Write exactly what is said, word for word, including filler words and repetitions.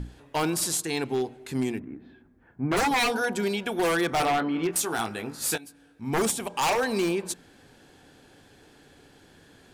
unsustainable communities. No longer do we need to worry about our immediate surroundings, since most of our needs